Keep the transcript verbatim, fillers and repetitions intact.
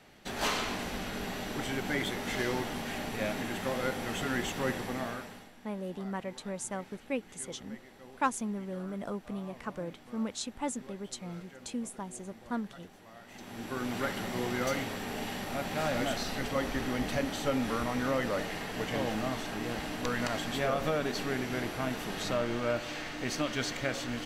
Which is a basic shield. Yeah. You just got a auxiliary strike of an arc. My lady muttered to herself with great decision, crossing the room and opening a cupboard, from which she presently returned with two slices of plum cake. You burn the rectum below the eye. Okay, it's just like give you intense sunburn on your eye, like, which is oh, nasty, yeah. very nasty stuff. Yeah, I've heard it's really, really painful, so uh, it's not just a question of